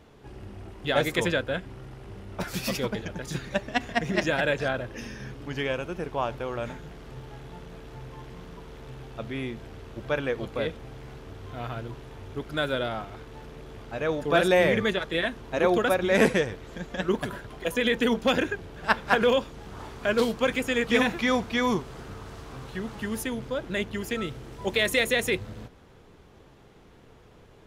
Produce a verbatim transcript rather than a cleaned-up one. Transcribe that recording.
ये आगे कैसे जाता है? ओके ओके जाता है जा रहा है जा रहा है। मुझे कह रहा था तेरे को आता है उड़ाना। अभी ऊपर ले ऊपर। हाँ हाँ रुकना जरा। अरे ऊपर ले। स्पीड में जाते हैं। अरे ऊपर ले। रुक कैसे लेते ऊपर? हेलो हेलो ऊपर कैसे लेते हैं? क्यों क्यों क्यों क्यों से ऊपर? नहीं क्यों से नहीं। ओके ऐसे ऐसे ऐसे